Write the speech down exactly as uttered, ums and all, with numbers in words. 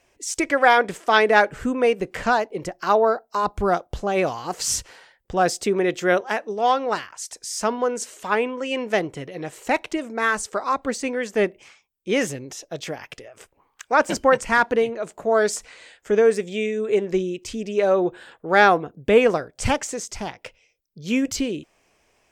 Stick around to find out who made the cut into our opera playoffs. Plus two-minute drill. At long last, someone's finally invented an effective mask for opera singers that isn't attractive. Lots of sports happening, of course. For those of you in the T D O realm, Baylor, Texas Tech, U T,